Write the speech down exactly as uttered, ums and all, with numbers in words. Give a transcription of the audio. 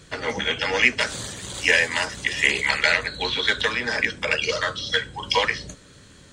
Nuevo León, Tamaulipas, y además que se mandaron recursos extraordinarios para ayudar a los agricultores